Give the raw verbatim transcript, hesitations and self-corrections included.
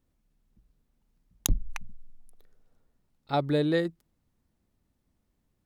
Ablelet